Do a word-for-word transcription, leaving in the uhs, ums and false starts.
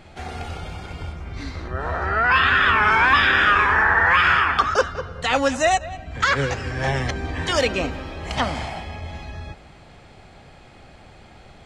That was it? Do it again.